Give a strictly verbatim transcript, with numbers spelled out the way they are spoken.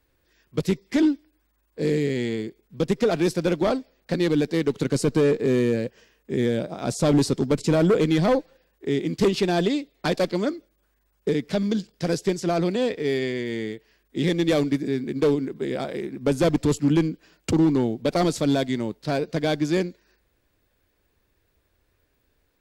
በትክክል በትክክል አድሬስ ተደርጓል ከኔ በለጠ ዶክተር ከሰተ ሐሳብ ሊሰጡበት ይችላል ኤኒሃው ኢንቴንሽናሊ አይጠቅምም ከመል ተረስተን ስላልሆነ ይሄንን ያው እንደው በዛ ብትወስዱልን ጥሩ ነው በጣም አስፈላጊ ነው ተጋግዘን